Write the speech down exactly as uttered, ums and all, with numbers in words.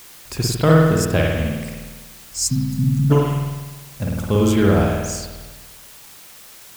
To start this technique, and close your eyes.